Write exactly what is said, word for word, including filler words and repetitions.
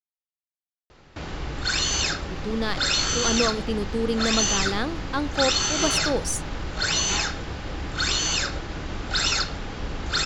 Tunay kung ano ang itinuturing na magalang, angkop o bastos.